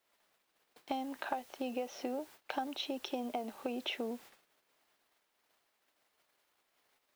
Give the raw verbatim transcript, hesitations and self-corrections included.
M. Karthigesu, Kum Chee Kin, and Hui Chu.